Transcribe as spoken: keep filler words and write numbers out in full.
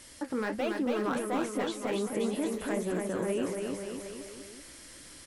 I beg you will not say such things in his presence at least.